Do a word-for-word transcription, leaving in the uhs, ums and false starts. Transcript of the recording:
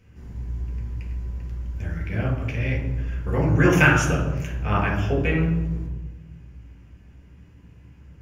There we go. Okay. We're going real fast though. Uh, I'm hoping